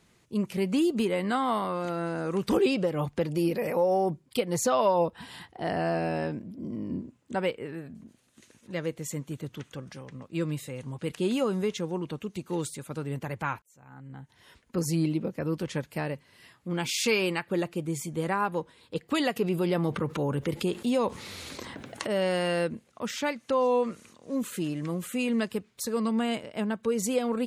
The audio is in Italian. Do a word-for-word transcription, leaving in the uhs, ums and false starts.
incredibile, no? Ruto Libero, per dire, o che ne so, eh, vabbè, le avete sentite tutto il giorno. Io mi fermo, perché io invece ho voluto a tutti i costi, ho fatto diventare pazza Anna Posillipo, che ha dovuto cercare una scena, quella che desideravo e quella che vi vogliamo proporre, perché io eh, ho scelto un film, un film che secondo me è una poesia, un